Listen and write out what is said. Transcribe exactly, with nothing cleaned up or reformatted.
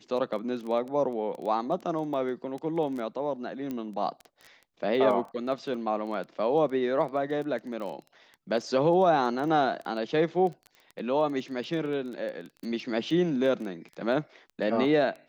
مشتركة بنسبة أكبر، و... وعامة هم بيكونوا كلهم يعتبر ناقلين من بعض، فهي اه. بتكون نفس المعلومات، فهو بيروح بقى جايب لك منهم. بس هو يعني أنا أنا شايفه اللي هو مش ماشين مش ماشين ليرنينج، تمام، لأن اه. هي